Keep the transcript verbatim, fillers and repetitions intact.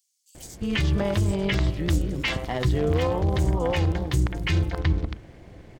Each man's dream has your own.